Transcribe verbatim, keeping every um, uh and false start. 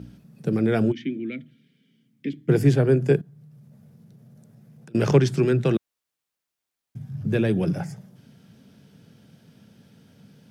de manera muy singular, es precisamente el mejor instrumento de la igualdad.